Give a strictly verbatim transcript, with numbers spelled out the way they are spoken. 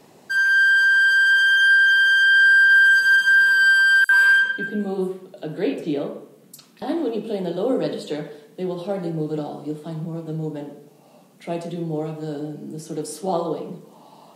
You can move a great deal, and when you play in the lower register, they will hardly move at all. You'll find more of the movement. Try to do more of the, the sort of swallowing.